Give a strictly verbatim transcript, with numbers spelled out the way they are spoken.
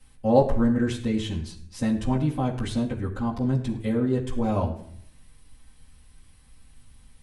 All perimeter stations, send twenty-five percent of your complement to Area twelve.